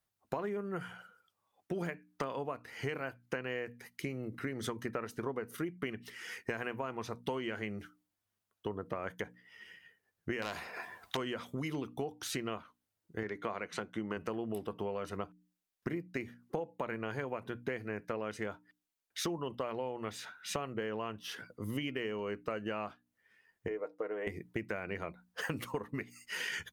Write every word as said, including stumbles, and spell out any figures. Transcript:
Paljon puhetta ovat herättäneet King Crimson-kitaristi Robert Frippin ja hänen vaimonsa Toijahin, tunnetaan ehkä vielä Toija Wilcoxina, eli kahdeksankymmentäluvulta tuollaisena brittipopparina. He ovat nyt tehneet tällaisia sunnuntai-lounas Sunday Lunch-videoita ja eivät mitään ihan normi